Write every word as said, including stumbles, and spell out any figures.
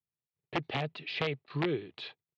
pipette-shaped root